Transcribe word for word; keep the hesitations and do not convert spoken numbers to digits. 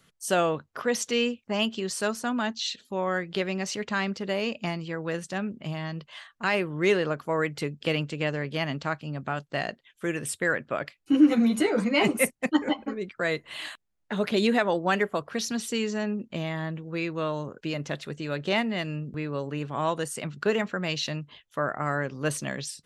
So Christy, thank you so, so much for giving us your time today and your wisdom. And I really look forward to getting together again and talking about that Fruit of the Spirit book. Me too. Thanks. That'd be great. Okay, you have a wonderful Christmas season, and we will be in touch with you again, and we will leave all this inf- good information for our listeners.